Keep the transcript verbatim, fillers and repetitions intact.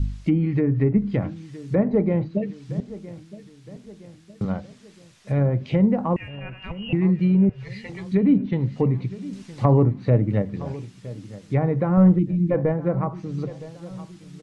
değildir dedik ya. Bence gençler, bence gençler, bence gençler e, kendi girildiğini düşündükleri için politik tavır sergilediler. Yani daha önce de benzer haksızlık